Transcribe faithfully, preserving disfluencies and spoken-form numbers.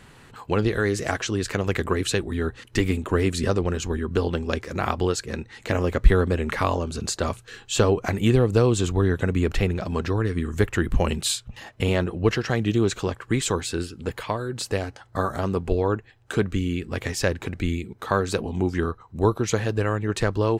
One of the areas actually is kind of like a gravesite where you're digging graves. The other one is where you're building like an obelisk and kind of like a pyramid and columns and stuff. So on either of those is where you're going to be obtaining a majority of your victory points. And what you're trying to do is collect resources. The cards that are on the board could be, like I said, could be cards that will move your workers ahead that are on your tableau.